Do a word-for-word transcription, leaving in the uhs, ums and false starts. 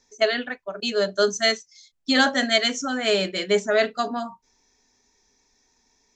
hacer el recorrido. Entonces, quiero tener eso de, de, de saber cómo...